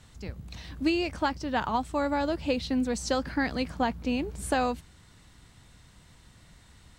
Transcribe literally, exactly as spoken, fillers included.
Do. We collected at all four of our locations. We're still currently collecting. So